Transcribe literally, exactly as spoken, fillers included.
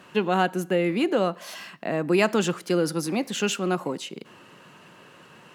дуже багато з нею відео, бо я теж хотіла зрозуміти, що ж вона хоче.